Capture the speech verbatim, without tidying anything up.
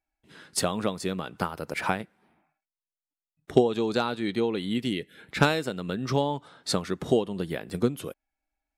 墙上写满大大的拆。破旧家具丢了一地，拆散的门窗像是破洞的眼睛跟嘴。